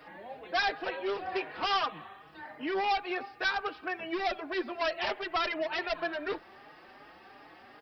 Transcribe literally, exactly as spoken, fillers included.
That's what you've become. You are the establishment, and you are the reason why everybody will end up in a new